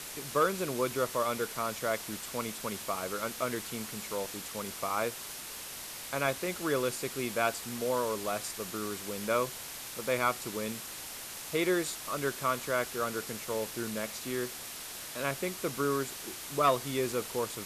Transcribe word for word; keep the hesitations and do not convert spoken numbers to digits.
Burns and Woodruff are under contract through twenty twenty-five, or un under team control through twenty-five. And I think realistically that's more or less the Brewers' window that they have to win. Hader's under contract or under control through next year. And I think the Brewers, well, he is, of course, a